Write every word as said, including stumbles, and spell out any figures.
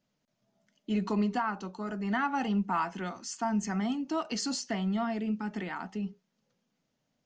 Il comitato coordinava rimpatrio, stanziamento e sostegno ai rimpatriati.